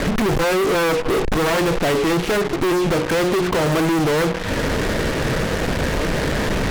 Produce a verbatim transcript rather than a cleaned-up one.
to uh, provide a citation in the case is commonly known